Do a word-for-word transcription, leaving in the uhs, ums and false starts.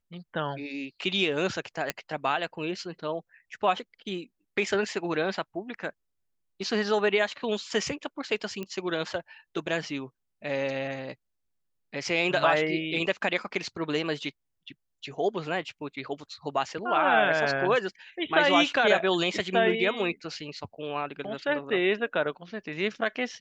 Então, e criança que, tá, que trabalha com isso. Então, tipo, eu acho que pensando em segurança pública, isso resolveria acho que uns sessenta por cento assim de segurança do Brasil. É, é, você ainda, eu acho que mas ainda ficaria com aqueles problemas de, de, de roubos, né? Tipo, de roubos, roubar celular, essas ah, coisas. isso Mas eu aí, acho que a cara, violência isso diminuiria aí, muito, assim, só com a com legalização da droga. certeza, cara, com certeza. Ia enfraquecer,